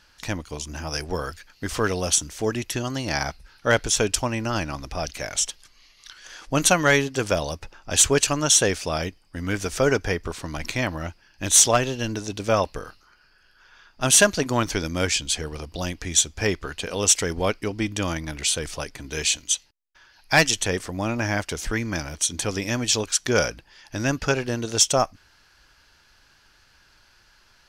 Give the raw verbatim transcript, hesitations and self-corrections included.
chemicals and how they work, refer to lesson forty-two on the app or episode twenty-nine on the podcast. Once I'm ready to develop, I switch on the Safelite, remove the photo paper from my camera, and slide it into the developer. I'm simply going through the motions here with a blank piece of paper to illustrate what you'll be doing under Safelite conditions. Agitate for one and a half to three minutes until the image looks good, and then put it into the stop.